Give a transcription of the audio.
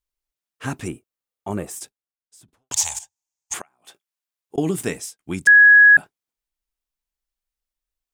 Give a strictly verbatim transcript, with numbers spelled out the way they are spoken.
Happy, honest, supportive, proud. All of this we